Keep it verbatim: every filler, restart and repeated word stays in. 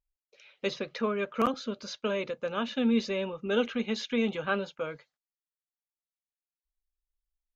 His Victoria Cross was displayed at the National Museum of Military History in Johannesburg.